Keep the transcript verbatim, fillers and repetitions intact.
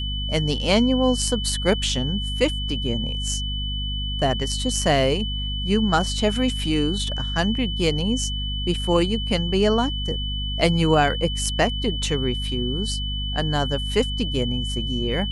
and the annual subscription fifty guineas. That is to say, you must have refused a hundred guineas before you can be elected, and you are expected to refuse another fifty guineas a year